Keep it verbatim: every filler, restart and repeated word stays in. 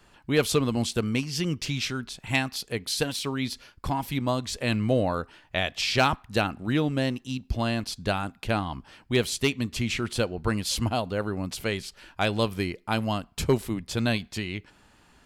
We have some of the most amazing t-shirts, hats, accessories, coffee mugs, and more at shop dot real men eat plants dot com. We have statement t-shirts that will bring a smile to everyone's face. I love the I want tofu tonight tee.